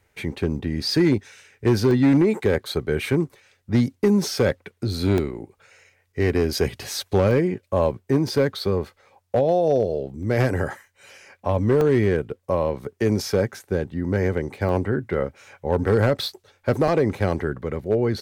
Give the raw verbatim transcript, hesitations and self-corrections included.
Washington, D C is a unique exhibition, the Insect Zoo. It is a display of insects of all manner, a myriad of insects that you may have encountered uh, or perhaps have not encountered but have always